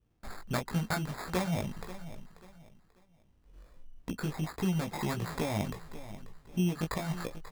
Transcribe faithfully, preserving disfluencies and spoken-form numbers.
make him understand. Because he's too much to understand. He is a Catholic.